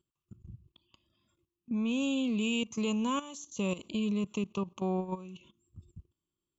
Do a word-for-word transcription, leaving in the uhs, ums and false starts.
ми литли настя или ты тупой